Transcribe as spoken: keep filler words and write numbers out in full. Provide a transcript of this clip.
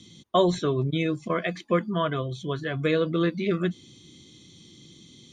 Also new for export models was the availability of a